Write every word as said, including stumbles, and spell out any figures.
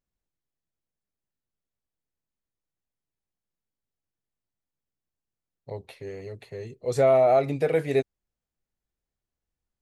Ok, ok. O sea, ¿alguien te refieres?